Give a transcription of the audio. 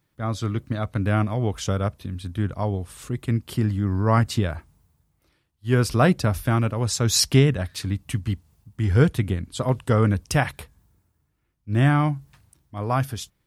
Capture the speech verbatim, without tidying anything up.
Bouncer looked me up and down. I walked straight up to him and said, dude, I will freaking kill you right here. Years later, I found that I was so scared actually to be, be hurt again. So I'd go and attack. Now, my life has